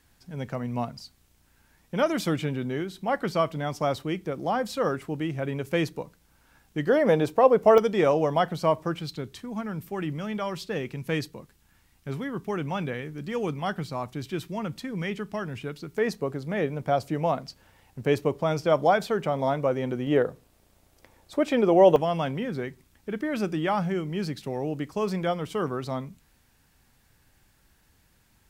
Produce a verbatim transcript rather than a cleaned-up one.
in the coming months. In other search engine news, Microsoft announced last week that Live Search will be heading to Facebook. The agreement is probably part of the deal where Microsoft purchased a two hundred forty million dollars stake in Facebook. As we reported Monday, the deal with Microsoft is just one of two major partnerships that Facebook has made in the past few months, and Facebook plans to have Live Search online by the end of the year. Switching to the world of online music, it appears that the Yahoo Music Store will be closing down their servers on